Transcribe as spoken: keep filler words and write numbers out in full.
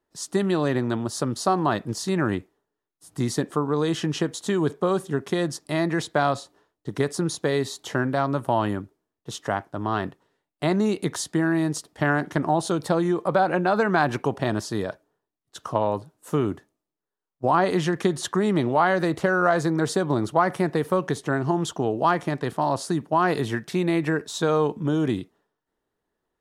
stimulating them with some sunlight and scenery. It's decent for relationships too, with both your kids and your spouse, to get some space, turn down the volume, distract the mind. Any experienced parent can also tell you about another magical panacea. It's called food. Why is your kid screaming? Why are they terrorizing their siblings? Why can't they focus during homeschool? Why can't they fall asleep? Why is your teenager so moody?